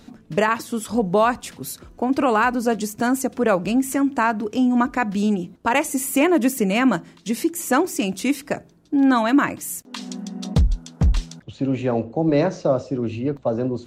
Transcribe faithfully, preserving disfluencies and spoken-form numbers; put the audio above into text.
Braços robóticos, controlados à distância por alguém sentado em uma cabine. Parece cena de cinema, de ficção científica? Não é mais. O cirurgião começa a cirurgia fazendo os